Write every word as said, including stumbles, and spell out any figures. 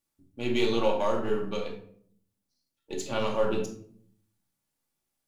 maybe a little harder, but it's kinda hard to